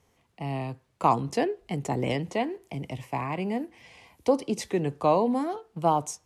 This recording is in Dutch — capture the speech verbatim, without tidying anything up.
uh, kanten en talenten en ervaringen tot iets kunnen komen wat